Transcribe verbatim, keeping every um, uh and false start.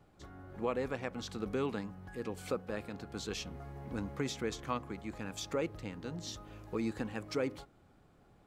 Whatever happens to the building, it'll flip back into position. When pre-stressed concrete, you can have straight tendons or you can have draped